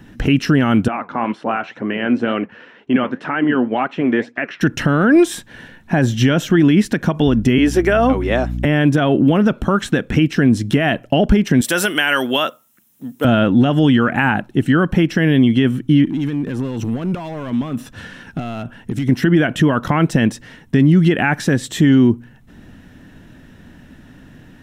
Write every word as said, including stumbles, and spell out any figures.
patreon.com slash command zone. You know, at the time you're watching this, Extra Turns has just released a couple of days ago. Oh, yeah. And uh, one of the perks that patrons get, all patrons, doesn't matter what uh, level you're at. If you're a patron and you give e- even as little as one dollar a month, uh, if you contribute that to our content, then you get access to